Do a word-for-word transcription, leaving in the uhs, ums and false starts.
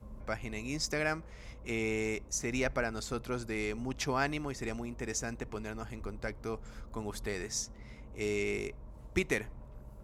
página en Instagram. Eh, sería para nosotros de mucho ánimo y sería muy interesante ponernos en contacto con ustedes. Eh, Peter,